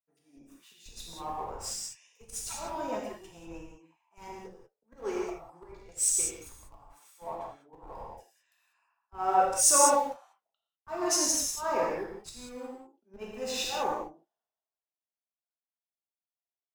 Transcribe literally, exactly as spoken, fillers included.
She's just marvelous. It's totally entertaining and really a great escape from a fraught world. Uh, so I was inspired to make this show.